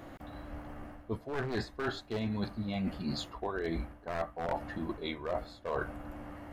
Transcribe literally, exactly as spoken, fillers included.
Before his first game with the Yankees, Torre got off to a rough start.